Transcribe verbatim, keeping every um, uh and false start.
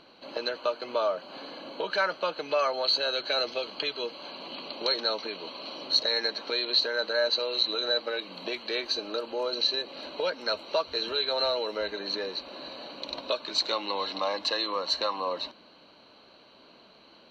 in their fucking bar. What kind of fucking bar wants to have those kind of fucking people waiting on people? Staring at the cleavage, staring at their assholes, looking at their big dicks and little boys and shit. What in the fuck is really going on with America these days? Fucking scumlords, man. Tell you what, scumlords.